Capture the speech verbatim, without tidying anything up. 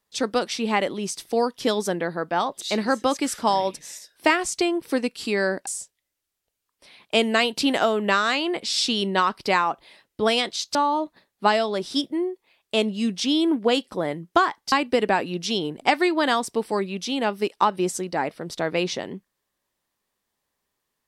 her book, she had at least four kills under her belt, Jesus and her book is Christ. called Fasting for the Cure. In nineteen oh nine, she knocked out Blanche Stahl, Viola Heaton, and Eugene Wakelin, but side bit about Eugene. Everyone else before Eugene obviously died from starvation.